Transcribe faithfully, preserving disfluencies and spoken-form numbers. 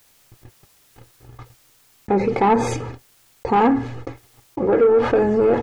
Vai ficar assim, tá? Agora eu vou fazer